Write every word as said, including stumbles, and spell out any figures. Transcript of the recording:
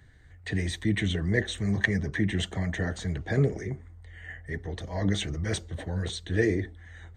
Today's futures are mixed when looking at the futures contracts independently. April to August are the best performers today,